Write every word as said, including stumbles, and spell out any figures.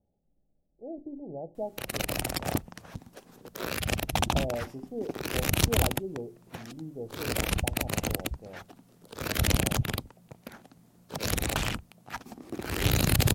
因为毕竟你要教呃，只是我越来越有疑虑的是想当上活的。